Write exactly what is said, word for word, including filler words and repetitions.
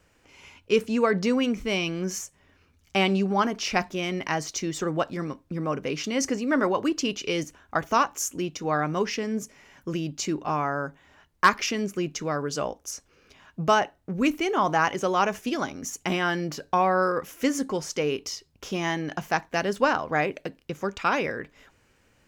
If you are doing things and you want to check in as to sort of what your your motivation is, because you remember what we teach is our thoughts lead to our emotions, lead to our actions, lead to our results. But within all that is a lot of feelings, and our physical state can affect that as well, right? If we're tired,